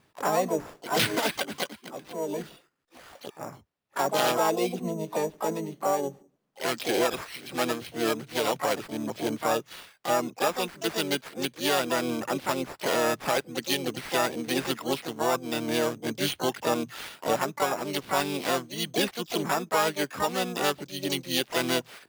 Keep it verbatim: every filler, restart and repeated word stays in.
Nein, das, also, natürlich. Ja. Aber da lege ich mich nicht fest, dann nehme ich beides. Okay, ja, das, ich meine, das wir, wir auch beides nehmen auf jeden Fall. Ähm, lass uns ein bisschen mit, mit dir in deinen Anfangszeiten beginnen. Du bist ja in Wesel groß geworden, in der Nähe in Duisburg, dann äh, Handball angefangen. Äh, wie bist du zum Handball gekommen? Äh, für diejenigen, die jetzt deine,